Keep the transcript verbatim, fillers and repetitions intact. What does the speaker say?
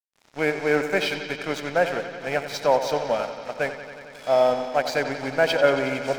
we're, we're efficient because we measure it, and you have to start somewhere. I think, um, like I say, we, we measure O E E month